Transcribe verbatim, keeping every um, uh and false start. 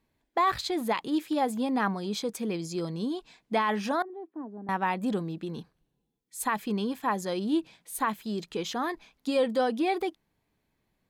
بخش ضعیفی از یه نمایش تلویزیونی در ژانر فضانوردی رو می‌بینیم. سفینه فضایی، سفیرکشان گرداگرد